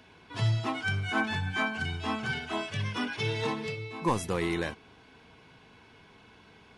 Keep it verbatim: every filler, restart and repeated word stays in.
Gazdaélet.